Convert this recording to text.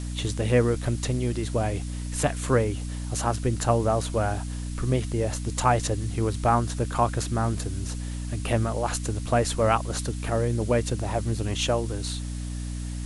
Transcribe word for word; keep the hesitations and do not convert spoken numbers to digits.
which as the hero continued his way, set free, as has been told elsewhere, Prometheus, the Titan, who was bound to the Caucasus Mountains, and came at last to the place where Atlas stood carrying the weight of the heavens on his shoulders.